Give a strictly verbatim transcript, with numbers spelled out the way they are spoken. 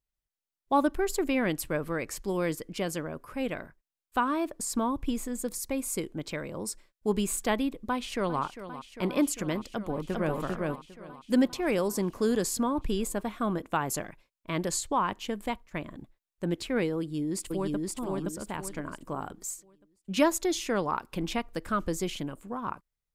While the Perseverance rover explores Jezero Crater, five small pieces of spacesuit materials will be studied by Sherlock, an instrument aboard the rover. The materials include a small piece of a helmet visor and a swatch of Vectran, the material used for the palms of astronaut gloves. Just as Sherlock can check the composition of rock,